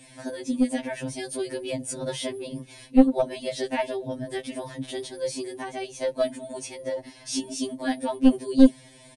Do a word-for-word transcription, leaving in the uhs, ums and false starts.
那今天在这儿首先做一个免责的声明，因为我们也是带着我们的这种很真诚的心跟大家一起来关注目前的新型冠状病毒疫